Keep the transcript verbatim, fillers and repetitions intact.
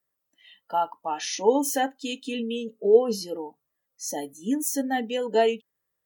Как пошел Садке Кельмень озеру, садился на бел горючий